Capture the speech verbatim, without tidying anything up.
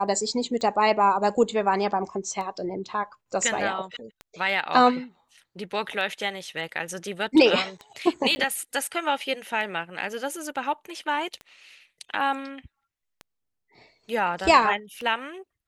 dass ich nicht mit dabei war. Aber gut, wir waren ja beim Konzert an dem Tag. Das war ja auch Genau. cool. War ja auch Ähm, die Burg läuft ja nicht weg. Also, die wird, ne. ähm ne, das das können wir auf jeden Fall machen. Also, das ist überhaupt nicht weit. Ähm ja, dann Ja. Rheinflammen.